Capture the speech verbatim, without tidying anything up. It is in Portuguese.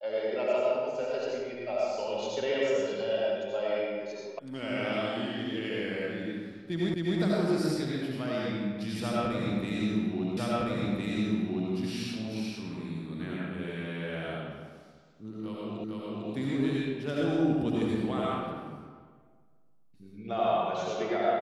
É engraçado como certas limitações, crenças, né? A gente vai. É, tem, muito, tem muita coisa assim que a gente vai desaprendendo, ou desaprendendo, ou desconstruindo, né? É, eu, eu, eu, já leu O Poder do Hábito? Não, mas estou ligado.